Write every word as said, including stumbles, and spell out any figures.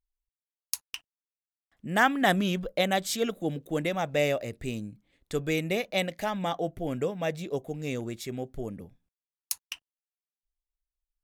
Nam Namib en achiel kuom kuonde mabeyo e piny, to bende en kama opondo ma ji ok ong'eyo weche mopondo.